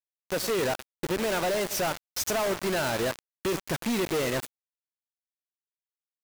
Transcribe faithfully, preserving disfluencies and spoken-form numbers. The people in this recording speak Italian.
stasera, che per me è una valenza straordinaria per capire bene